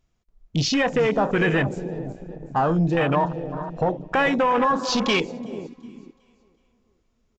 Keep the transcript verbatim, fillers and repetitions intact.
石屋製菓プレゼンツアウンジェイの北海道の四季。